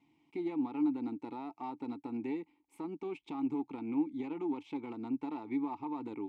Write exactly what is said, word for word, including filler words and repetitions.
ಆಕೆಯ ಮರಣದ ನಂತರ ಆತನ ತಂದೆ ಸಂತೋಷ್ ಚಾಂಧೋಕ್ರನ್ನು ಎರಡು ವರ್ಷಗಳ ನಂತರ ವಿವಾಹವಾದರು.